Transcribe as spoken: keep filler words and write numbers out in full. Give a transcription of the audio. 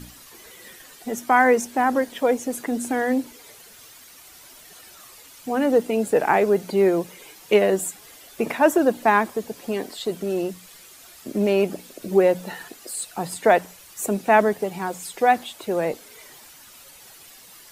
As far as fabric choice is concerned, one of the things that I would do is, because of the fact that the pants should be made with a stretch, some fabric that has stretch to it,